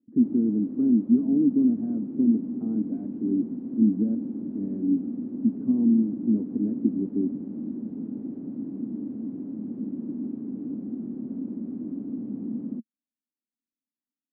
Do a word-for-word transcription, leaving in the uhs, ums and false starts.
consider them friends, you're only going to have so much time to actually invest and become, you know, connected with those.